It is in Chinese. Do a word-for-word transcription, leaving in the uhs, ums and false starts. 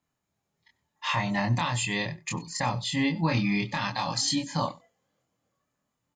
海南大学主校区位于大道西侧。